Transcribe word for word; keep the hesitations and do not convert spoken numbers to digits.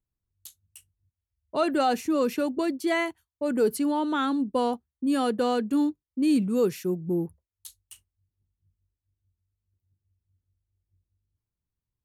Odò Ọ̀ṣun Òṣogbo jẹ́ odò tí wọ́n máa ń bọ ní ọdọọdún ní ìlú Òṣogbo.